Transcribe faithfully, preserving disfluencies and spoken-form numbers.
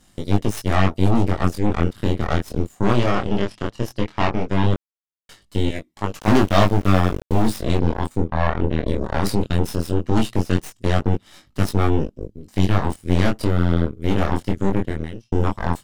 jedes Jahr weniger Asylanträge als im Vorjahr in der Statistik haben will. Die Kontrolle darüber muss eben offenbar an der E U-Außengrenze so durchgesetzt werden, dass man weder auf Werte, weder auf die Würde der Menschen noch auf